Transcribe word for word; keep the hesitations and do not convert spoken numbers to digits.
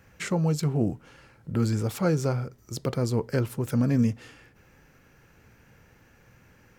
mwezi huu dozi za Pfizer zipatazo elfu themanini